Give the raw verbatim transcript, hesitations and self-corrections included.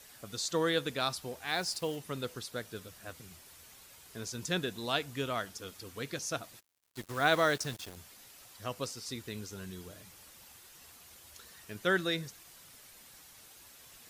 of the story of the gospel as told from the perspective of heaven. And it's intended, like good art, to, to wake us up, to grab our attention, to help us to see things in a new way. And thirdly,